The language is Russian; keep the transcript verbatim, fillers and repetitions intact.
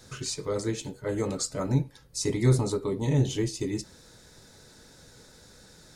в различных районах страны серьезно затрудняет жизнь сирийских граждан.